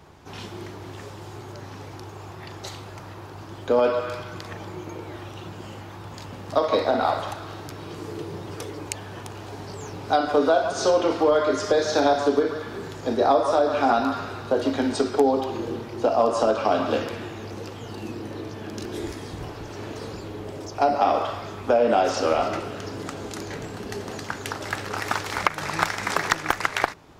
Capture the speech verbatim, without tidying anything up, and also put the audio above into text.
Good. Okay, and out. And for that sort of work, it's best to have the whip in the outside hand that you can support the outside hind leg. And out. Very nice, Laura.